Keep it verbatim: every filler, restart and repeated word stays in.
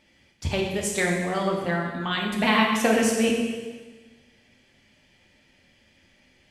take the steering wheel of their mind back, so to speak.